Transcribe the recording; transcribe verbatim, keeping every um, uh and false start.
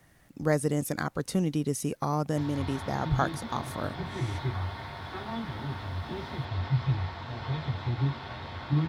residents an opportunity to see all the amenities that our parks offer.